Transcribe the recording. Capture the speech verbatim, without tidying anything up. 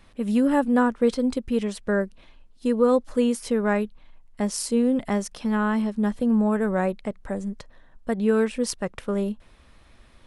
If you have not written to Petersburg, you will please to write as soon as can. I have nothing more to write at present, but yours respectfully,